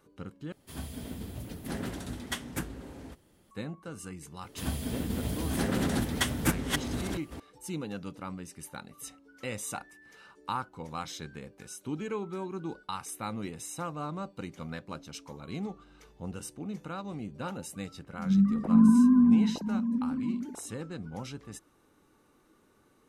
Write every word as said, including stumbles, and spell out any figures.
prtlja, tenta za izvlačenje ili cimanja do tramvajske stanice. E sad, ako vaše dete studira u Beogradu, a stanuje sa vama, pritom ne plaća školarinu, onda s punim pravom i danas neće tražiti od vas ništa, a vi sebe možete